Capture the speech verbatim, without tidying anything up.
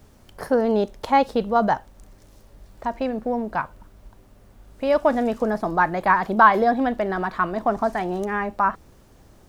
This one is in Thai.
คือนิดแค่คิดว่าแบบถ้าพี่เป็นผู้กำกับพี่ก็ควรจะมีคุณสมบัติในการอธิบายเรื่องที่มันเป็นนามธรรมให้คนเข้าใจง่ายๆปะ